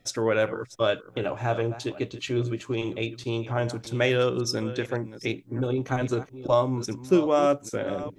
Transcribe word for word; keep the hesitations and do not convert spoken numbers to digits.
or whatever, but you know, having to get to choose between eighteen kinds of tomatoes and different eight million kinds of plums and pluots and